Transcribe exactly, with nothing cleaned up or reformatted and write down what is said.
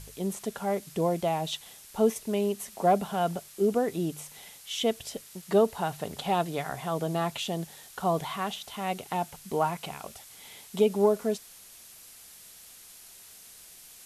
Instacart, DoorDash, Postmates, Grubhub, Uber Eats, Shipt, GoPuff, and Caviar held an action called hashtag App Blackout. Gig workers